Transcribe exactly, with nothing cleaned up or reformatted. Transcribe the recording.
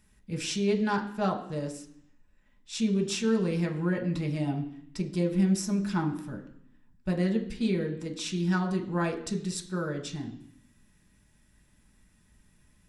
If she had not felt this, she would surely have written to him to give him some comfort, but it appeared that she held it right to discourage him.